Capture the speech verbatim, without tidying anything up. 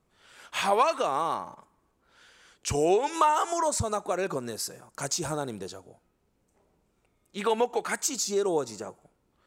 하와가 좋은 마음으로 선악과를 건넸어요. 같이 하나님 되자고, 이거 먹고 같이 지혜로워지자고.